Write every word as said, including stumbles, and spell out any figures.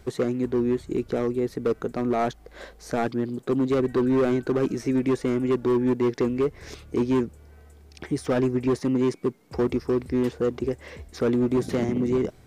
से आएंगे दो व्यूज़। ये क्या हो गया, इसे बैक करता हूँ लास्ट साठ मिनट में, तो मुझे अभी दो व्यू आए हैं। तो भाई इसी वीडियो से मुझे दो व्यू देख लेंगे। एक ये इस वाली वीडियो से मुझे इस पर फोर्टी फोर व्यूज़ है, ठीक है। इस वाली वीडियो से आए हैं मुझे